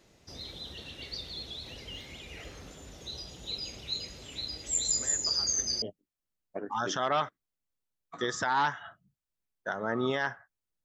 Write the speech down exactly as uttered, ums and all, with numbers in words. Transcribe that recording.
عشرة، تسعة، ثمانية،